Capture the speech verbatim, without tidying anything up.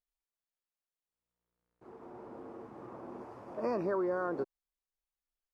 And here we are on